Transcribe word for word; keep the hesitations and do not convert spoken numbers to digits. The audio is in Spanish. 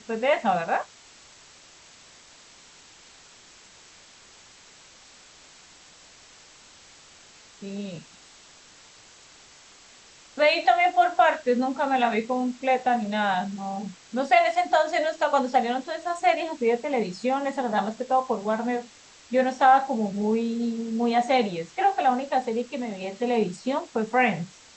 Pues de eso, ¿verdad? Sí. Leí también por partes, nunca me la vi completa ni nada, no. No sé, en ese entonces no estaba, cuando salieron todas esas series así de televisión, esas las más que todo por Warner, yo no estaba como muy, muy a series. Creo que la única serie que me vi en televisión fue Friends.